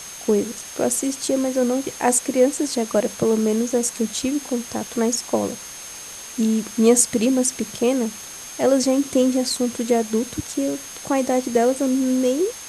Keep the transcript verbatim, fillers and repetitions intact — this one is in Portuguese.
coisas que eu assistia, mas eu não vi. As crianças de agora, pelo menos as que eu tive contato na escola, e minhas primas pequenas, elas já entendem assunto de adulto que eu, com a idade delas eu nem